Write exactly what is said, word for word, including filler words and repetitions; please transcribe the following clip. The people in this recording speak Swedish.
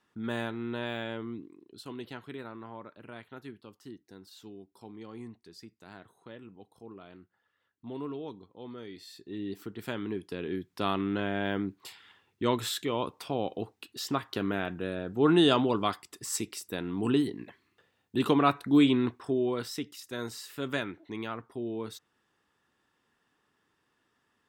Men eh, som ni kanske redan har räknat ut av titeln så kommer jag ju inte sitta här själv och hålla en monolog om ÖIS i fyrtiofem minuter, utan eh, jag ska ta och snacka med eh, vår nya målvakt Sixten Molin. Vi kommer att gå in på Sixtens förväntningar på